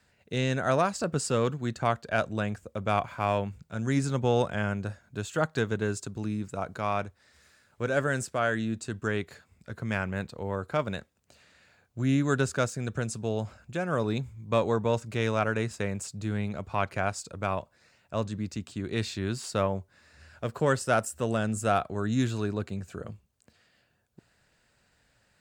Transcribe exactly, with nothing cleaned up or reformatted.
In our last episode, we talked at length about how unreasonable and destructive it is to believe that God would ever inspire you to break a commandment or covenant. We were discussing the principle generally, but we're both gay Latter-day Saints doing a podcast about L G B T Q issues, so of course that's the lens that we're usually looking through.